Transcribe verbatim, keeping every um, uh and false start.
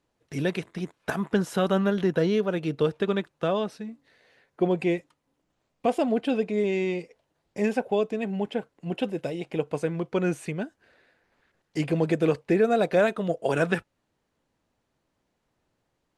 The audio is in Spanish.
Y lo que esté tan pensado tan al detalle para que todo esté conectado así. Como que pasa mucho de que en ese juego tienes muchos, muchos detalles que los pasáis muy por encima. Y como que te los tiran a la cara como horas después.